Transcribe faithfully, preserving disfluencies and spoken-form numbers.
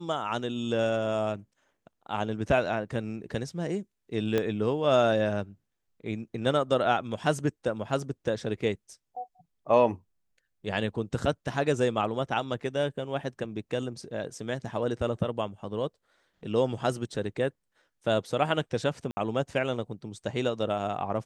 عن ال عن البتاع، كان كان اسمها ايه، اللي اللي هو ان ان انا اقدر أع- محاسبه محاسبه شركات. اه. يعني كنت خدت حاجه زي معلومات عامه كده، كان واحد كان بيتكلم، س- سمعت حوالي ثلاث اربع محاضرات اللي هو محاسبه شركات. فبصراحه انا اكتشفت معلومات فعلا انا كنت مستحيل اقدر اعرفها.